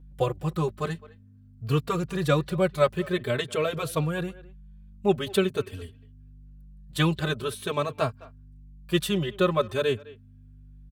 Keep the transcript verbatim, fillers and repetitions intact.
ପର୍ବତ ଉପରେ ଦ୍ରୁତଗତିରେ ଯାଉଥିବା ଟ୍ରାଫିକ୍‌ରେ ଗାଡ଼ି ଚଳାଇବା ସମୟରେ ମୁଁ ବିଚଳିତ ଥିଲି, ଯେଉଁଠାରେ ଦୃଶ୍ୟମାନତା କିଛି ମିଟର ମଧ୍ୟରେ